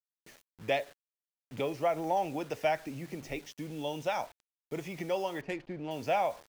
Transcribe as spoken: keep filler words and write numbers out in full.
that goes right along with the fact that you can take student loans out. But if you can no longer take student loans out,